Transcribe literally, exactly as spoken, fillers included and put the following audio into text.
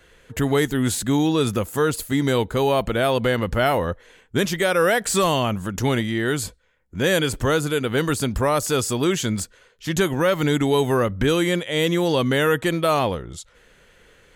worked her way through school as the first female co-op at Alabama Power. Then she got her Exxon for twenty years. Then, as president of Emerson Process Solutions, she took revenue to over a billion annual American dollars.